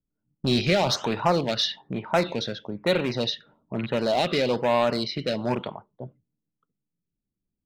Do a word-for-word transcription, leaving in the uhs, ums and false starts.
Nii heas kui halvas, nii haiguses kui tervises on selle abielupaari side murdumatu.